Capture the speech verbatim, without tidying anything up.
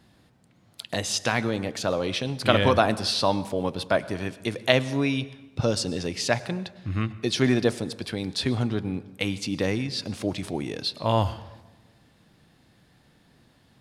a staggering acceleration. To kind yeah. of put that into some form of perspective, if, if every person is a second, mm-hmm. it's really the difference between two hundred eighty days and forty-four years. Oh.